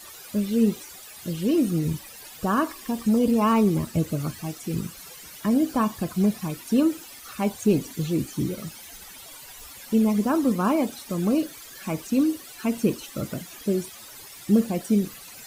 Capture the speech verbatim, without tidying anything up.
жить жизнью так, как мы реально этого хотим, а не так, как мы хотим хотеть жить ее. Иногда бывает, что мы хотим хотеть что-то, то есть мы хотим